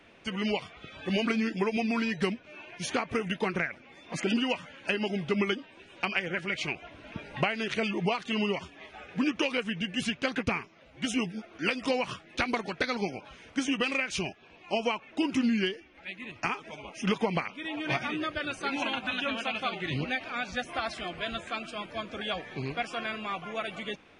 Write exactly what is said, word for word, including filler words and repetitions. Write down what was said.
te li mu wax te moom la ñuy moom moom la ñuy gëm jusqu'à preuve du contraire parce que li muy wax ay magum jëmm lañ am ay réflexion bàyyi nañ xel bu baax ci li muy wax bu ñu toogee fii di d'ici quelque temps gis ñu lañ ko wax càmbar ko tegal ko ko gis ñu benn réaction on va continuer ah sur le combat. Gris ñu ne am na benn sanction bu jëm sa kaw mu nekk en gestation benn sanction contre yow personnellement bu war a jóge